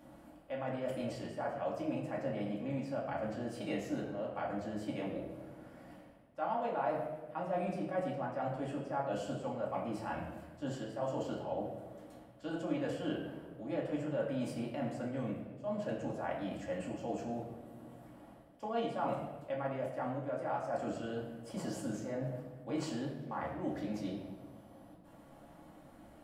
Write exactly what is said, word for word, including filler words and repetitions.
M I D S 临时下调今明财政年盈利预测百分之七点四和百分之七点五。展望未来，行家预计该集团将推出价格适中的房地产，支持销售势头。值得注意的是，五月推出的第一期 M Senyum 双层住宅已全数售出。综合以上 ，M I D S 将目标价下修至七十四仙，维持买入评级。